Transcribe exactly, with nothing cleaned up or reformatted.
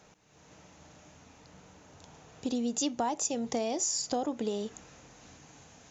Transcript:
переведи бате мтс сто рублей